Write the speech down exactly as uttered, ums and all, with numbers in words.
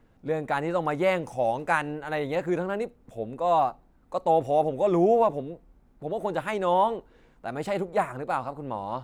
เรื่องการที่ต้องมาแย่งของกันอะไรอย่างเงี้ยคือทั้งนั้นที่ผมก็ก็โตพอผมก็รู้ว่าผมผมก็ควรจะให้น้องแต่ไม่ใช่ทุกอย่างหรือเปล่าครับคุณหมอ